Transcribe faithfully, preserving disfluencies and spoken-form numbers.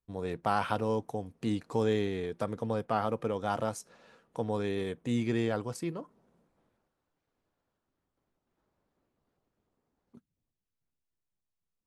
como de pájaro, con pico de, también como de pájaro, pero garras como de tigre, algo así, ¿no?